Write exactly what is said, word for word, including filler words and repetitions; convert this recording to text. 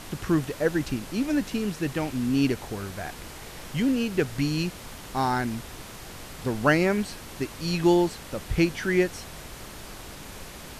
to prove to every team, even the teams that don't need a quarterback. You need to be on the Rams, the Eagles, the Patriots,